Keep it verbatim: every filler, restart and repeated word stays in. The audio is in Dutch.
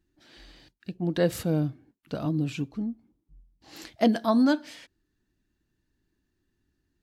Ik moet even de ander zoeken. En de ander...